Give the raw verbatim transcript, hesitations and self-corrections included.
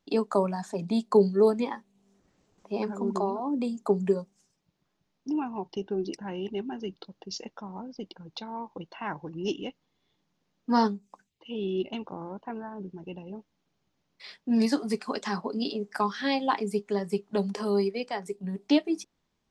yêu cầu là phải đi cùng luôn ấy ạ. Thì em à, không có rồi. Đi cùng được. Nhưng mà họp thì thường chị thấy nếu mà dịch thuật thì sẽ có dịch ở cho hội thảo, hội nghị ấy. Vâng. Thì em có tham gia được mấy cái đấy không? Ví dụ dịch hội thảo hội nghị có hai loại dịch là dịch đồng thời với cả dịch nối tiếp ấy chị.